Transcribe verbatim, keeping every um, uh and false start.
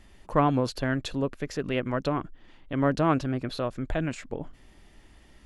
Cromwell's turned to look fixedly at Mordaunt, and Mordaunt to make himself impenetrable.